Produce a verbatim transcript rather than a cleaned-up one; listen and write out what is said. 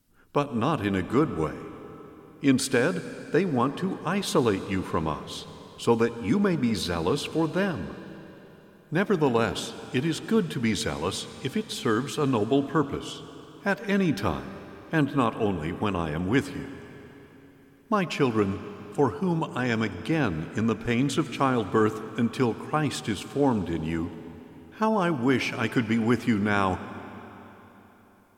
but not in a good way. Instead, they want to isolate you from us, so that you may be zealous for them. Nevertheless, it is good to be zealous if it serves a noble purpose, at any time, and not only when I am with you. My children, for whom I am again in the pains of childbirth until Christ is formed in you, how I wish I could be with you now